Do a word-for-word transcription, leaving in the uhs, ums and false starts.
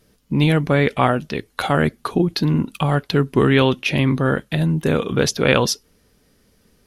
Nearby are the Carrick-Coughton Arthur Burial Chamber and the West Wales